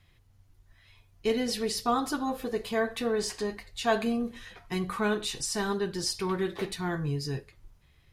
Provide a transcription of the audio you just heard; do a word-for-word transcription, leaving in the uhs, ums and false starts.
It is responsible for the characteristic chugging and crunch sound of distorted guitar music.